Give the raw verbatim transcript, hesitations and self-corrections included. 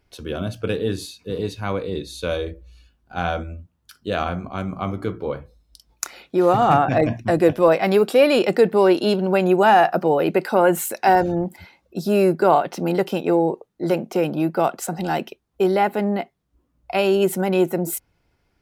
to be honest. But it is it is how it is. So um, yeah, I'm I'm I'm a good boy. You are a, a good boy, and you were clearly a good boy even when you were a boy, because um, you got, I mean, looking at your LinkedIn, you got something like eleven A's, many of them